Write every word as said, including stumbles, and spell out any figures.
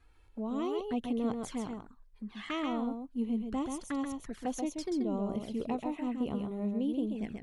Why, I cannot tell, and how, you had best ask Professor Tyndall if you ever have the honor of meeting him.